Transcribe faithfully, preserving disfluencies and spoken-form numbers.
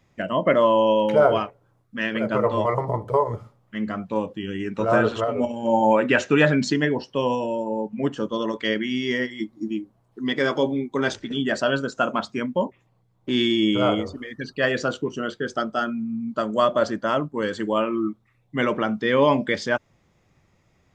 Ya no, pero Claro, guau, me, me eh, pero encantó. mola un montón. Me encantó, tío. Y Claro, entonces es claro. como. Y Asturias en sí me gustó mucho todo lo que vi eh, y, y me he quedado con, con la espinilla, ¿sabes? De estar más tiempo. Y si Claro. me dices que hay esas excursiones que están tan, tan guapas y tal, pues igual me lo planteo, aunque sea